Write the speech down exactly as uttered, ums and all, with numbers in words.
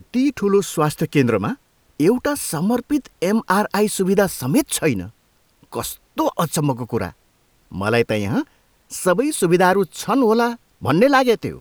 यति ठुलो स्वास्थ्य केन्द्रमा एउटा समर्पित एमआरआई सुविधा समेत छैन। कस्तो अचम्मको कुरा! मलाई त यहाँ सबै सुविधाहरू छन् होला भन्ने लागेथ्यो।